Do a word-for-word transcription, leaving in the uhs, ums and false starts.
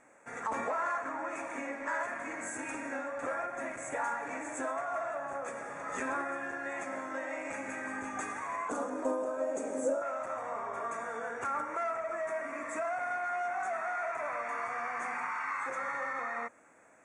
I'm wide awake and I can see the perfect sky is tall. You're a little late. I'm already torn. I'm already torn.